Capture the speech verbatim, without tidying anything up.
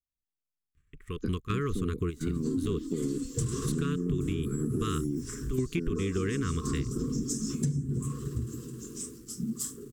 ৰত্নকাৰ ৰচনা কৰিছিল, য'ত তুস্কা টুডি বা তুৰ্কী টুডিৰ দৰে নাম আছে।